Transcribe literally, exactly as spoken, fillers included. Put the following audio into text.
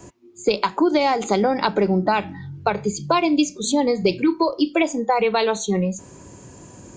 Se acude al salón a preguntar, participar en discusiones de grupo y presentar evaluaciones.